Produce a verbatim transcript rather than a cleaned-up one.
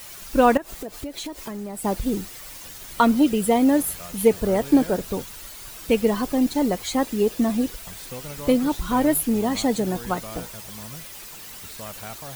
Product प्रत्यक्षात आणण्यासाठी आम्ही डिझायनर्स जे प्रयत्न करतो ते ग्राहकांच्या लक्षात येत नाहीत तेव्हा फारच निराशाजनक वाटतं.